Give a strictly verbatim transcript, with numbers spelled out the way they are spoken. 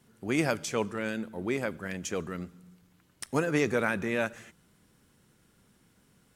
we have children or we have grandchildren, wouldn't it be a good idea